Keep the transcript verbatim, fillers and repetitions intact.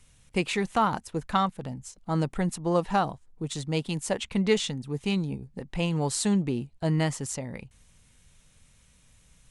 Fix your thoughts with confidence on the principle of health, which is making such conditions within you that pain will soon be unnecessary.